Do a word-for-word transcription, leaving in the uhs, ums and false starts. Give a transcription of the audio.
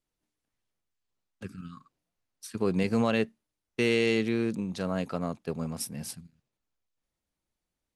だから、すごい恵まれてるんじゃないかなって思いますね。すごい